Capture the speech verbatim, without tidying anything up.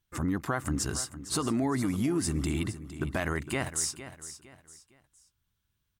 from your preferences. So the more you use Indeed, the better it gets.